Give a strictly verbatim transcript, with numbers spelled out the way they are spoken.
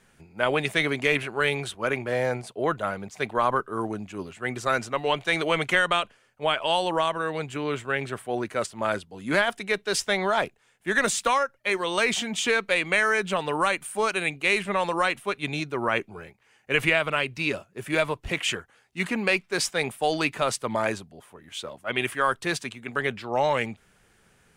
Now, when you think of engagement rings, wedding bands, or diamonds, think Robert Irwin Jewelers. Ring design is the number one thing that women care about, and why all the Robert Irwin Jewelers rings are fully customizable. You have to get this thing right. If you're going to start a relationship, a marriage on the right foot, an engagement on the right foot, you need the right ring. And if you have an idea, if you have a picture, you can make this thing fully customizable for yourself. I mean, if you're artistic, you can bring a drawing